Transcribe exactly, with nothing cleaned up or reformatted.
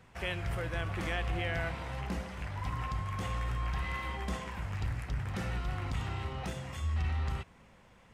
For them to get here.